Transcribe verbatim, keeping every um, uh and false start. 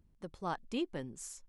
The plot deepens.